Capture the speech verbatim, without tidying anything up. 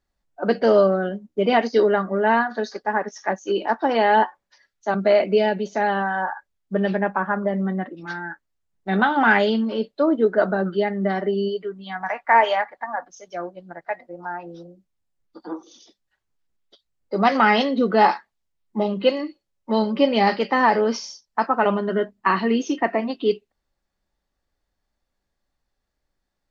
Betul. Jadi harus diulang-ulang, terus kita harus kasih apa ya, sampai dia bisa benar-benar paham dan menerima. Memang main itu juga bagian dari dunia mereka ya, kita nggak bisa jauhin mereka dari main. Cuman main juga mungkin mungkin ya kita harus apa kalau menurut ahli sih katanya kita